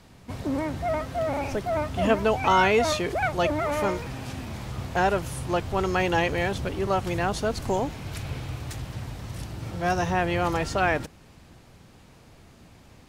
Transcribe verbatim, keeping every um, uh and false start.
It's like you have no eyes. You're like from out of like one of my nightmares, but you love me now, so that's cool. I'd rather have you on my side.